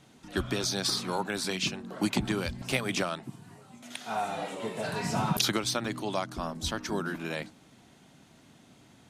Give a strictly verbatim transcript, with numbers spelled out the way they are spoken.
your business, your organization. We can do it. Can't we, John? Uh, get that design. So go to Sunday Cool dot com. Start your order today.